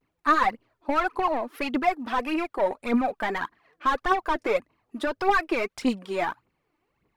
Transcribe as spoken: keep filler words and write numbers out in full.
ᱟᱨ ᱦᱚᱲ ᱠᱚᱦᱚᱸ ᱯᱷᱤᱰᱵᱮᱠ ᱵᱷᱟᱜᱮ ᱜᱮᱠᱚ ᱮᱢᱚᱜ ᱠᱟᱱᱟ, ᱦᱟᱛᱟᱣ ᱠᱟᱛᱮᱫ ᱡᱚᱛᱚᱣᱟᱜ ᱜᱮ ᱴᱷᱤᱠ ᱜᱮᱭᱟ।